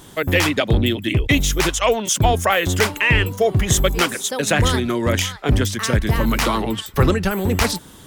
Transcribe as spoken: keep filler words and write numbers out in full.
A Daily Double meal deal, each with its own small fries, drink, and four-piece McNuggets. There's actually no rush. I'm just excited for McDonald's. For limited time only, prices